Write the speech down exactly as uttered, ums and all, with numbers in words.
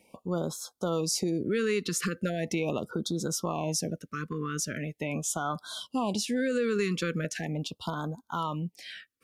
with those who really just had no idea like who Jesus was or what the Bible was or anything. So yeah, I just really, really enjoyed my time in Japan. Um,